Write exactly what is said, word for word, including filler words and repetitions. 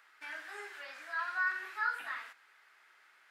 There are bluebridges all along the hillside.